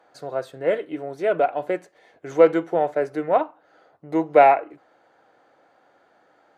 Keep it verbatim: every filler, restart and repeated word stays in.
façon rationnelle, ils vont se dire, bah, en fait, je vois deux points en face de moi, donc bah,